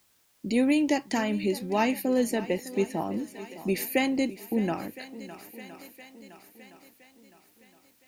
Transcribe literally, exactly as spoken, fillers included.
During that time his wife Elizabeth Witham befriended Unark.